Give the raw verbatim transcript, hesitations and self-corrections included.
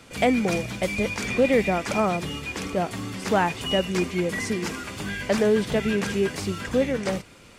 and more at twitter.com slash WGXC. And those W G X C Twitter messages